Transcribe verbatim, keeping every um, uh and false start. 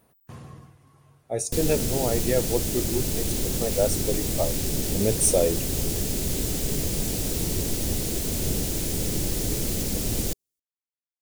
I still have no idea what to do next with my Raspberry Pi. Amit sighed.